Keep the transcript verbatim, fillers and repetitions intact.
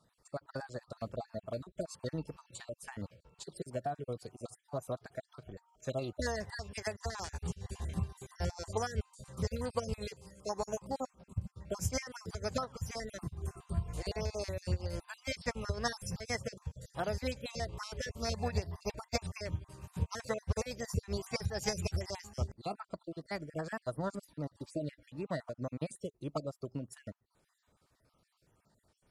Положи это натуральные продукты, соперники получают сами. Чипсы изготавливаются из основного сорта картофеля, сыроида. Э, как никогда. Э, план перевыполнили по молоку, по сменам, заготовку семян. И в дальнейшем у нас, конечно, развитие поэтапное будет при поддержке нашего правительства, Министерства сельского хозяйства. Ярмарка привлекает горожан возможностью найти все необходимое в одном месте и по доступным ценам.